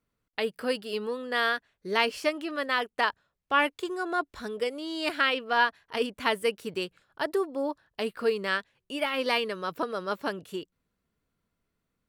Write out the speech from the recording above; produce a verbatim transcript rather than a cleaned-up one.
ꯑꯩꯈꯣꯏꯒꯤ ꯏꯃꯨꯡꯅ ꯂꯥꯏꯁꯪꯒꯤ ꯃꯅꯥꯛꯇ ꯄꯥꯔꯀꯤꯡ ꯑꯃ ꯐꯪꯒꯅꯤ ꯍꯥꯏꯕ ꯑꯩ ꯊꯥꯖꯈꯤꯗꯦ, ꯑꯗꯨꯕꯨ ꯑꯩꯈꯣꯏꯅ ꯏꯔꯥꯏ ꯂꯥꯏꯅ ꯃꯐꯝ ꯑꯃ ꯐꯪꯈꯤ꯫